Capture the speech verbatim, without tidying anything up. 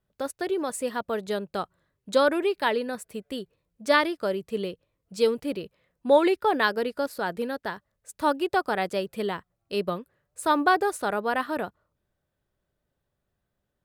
ସତସ୍ତରି ମସିହା ପର୍ଯ୍ୟନ୍ତ ଜରୁରୀକାଳୀନ ସ୍ଥିତି ଜାରି କରିଥିଲେ, ଯେଉଁଥିରେ ମୌଳିକ ନାଗରିକ ସ୍ୱାଧୀନତା ସ୍ଥଗିତ କରାଯାଇଥିଲା ଏବଂ ସମ୍ବାଦ ସରବରାହର